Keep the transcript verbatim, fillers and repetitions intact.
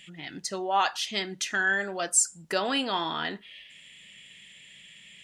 him, to watch him turn what's going on